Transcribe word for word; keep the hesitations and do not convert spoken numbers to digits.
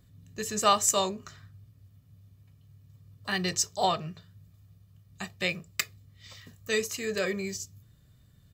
This is our song. And it's on, I think. Those two are the only